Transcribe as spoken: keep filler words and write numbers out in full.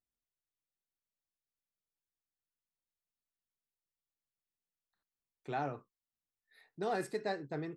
Claro. No, es que ta- también